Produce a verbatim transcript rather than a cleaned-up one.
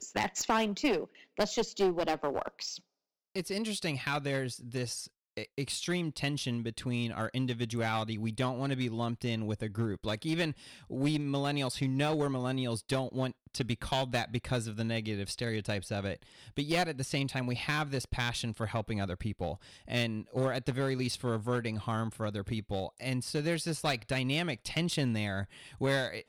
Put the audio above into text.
that's fine too. Let's just do whatever works. It's interesting how there's this extreme tension between our individuality. We don't want to be lumped in with a group. Like even we millennials who know we're millennials don't want to be called that because of the negative stereotypes of it. But yet at the same time, we have this passion for helping other people, and or at the very least for averting harm for other people. And so there's this like dynamic tension there where